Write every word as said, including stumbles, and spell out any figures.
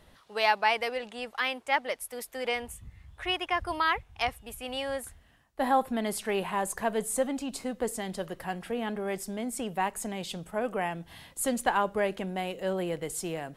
whereby they will give iron tablets to students. Kritika Kumar, F B C News. The Health Ministry has covered seventy-two percent of the country under its M E N S I vaccination program since the outbreak in May earlier this year.